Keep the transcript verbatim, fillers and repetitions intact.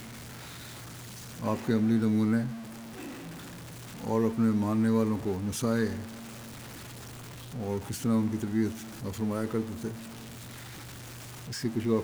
आपके अमली नमूने और अपने मानने वालों को नसाए और किस तरह उनकी तरबियत आप फरमाया करते थे। इसके कुछ